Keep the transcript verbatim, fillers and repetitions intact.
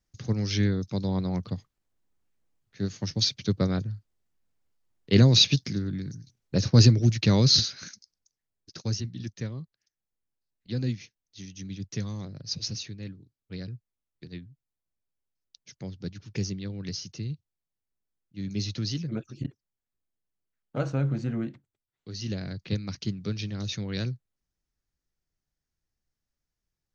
prolongé euh, pendant un an encore. Donc, euh, franchement, c'est plutôt pas mal. Et là, ensuite, le, le, la troisième roue du carrosse, le troisième milieu de terrain, il y en a eu. Du, du milieu de terrain sensationnel au Real, il y en a eu. Je pense, bah, du coup, Casemiro, on l'a cité. Il y a eu Mesut Ozil. Ouais, c'est vrai qu'Ozil, oui. Ozil a quand même marqué une bonne génération au Real.